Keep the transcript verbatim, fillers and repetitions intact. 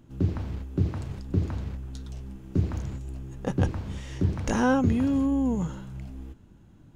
Damn you!